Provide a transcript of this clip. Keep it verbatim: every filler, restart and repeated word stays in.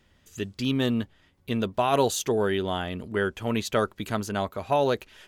The demon in the bottle storyline where Tony Stark becomes an alcoholic,